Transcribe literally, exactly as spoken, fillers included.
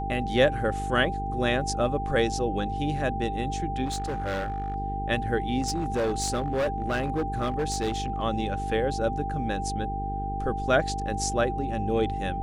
And yet her frank glance of appraisal when he had been introduced to her, and her easy though somewhat languid conversation on the affairs of the commencement, perplexed and slightly annoyed him.